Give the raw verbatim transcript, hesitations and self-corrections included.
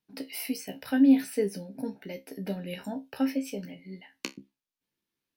fut sa première saison complète dans les rangs professionnels.